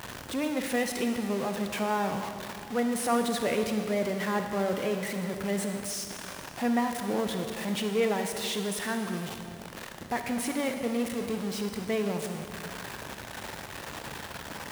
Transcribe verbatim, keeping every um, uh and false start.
During the first interval of her trial, when the soldiers were eating bread and hard-boiled eggs in her presence, her mouth watered and she realised she was hungry, but considered it beneath her dignity to beg of them.